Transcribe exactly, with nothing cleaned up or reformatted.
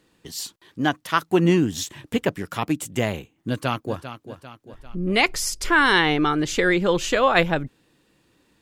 Natakwa News. Pick up your copy today. Natakwa. Next time on the Sherry Hill Show, I have